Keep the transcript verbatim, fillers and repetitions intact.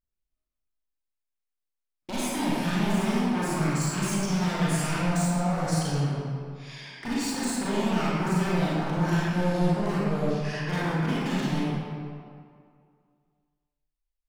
Esta dejarezza possono spasitare silence morski. Cristo sprega usare una dei corvi a un peccato.